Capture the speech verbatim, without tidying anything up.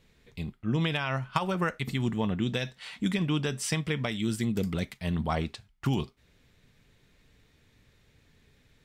in Luminar. However, if you would want to do that, you can do that simply by using the black and white tool.